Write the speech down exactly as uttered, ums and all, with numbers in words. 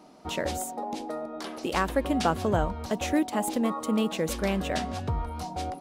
The African buffalo, a true testament to nature's grandeur.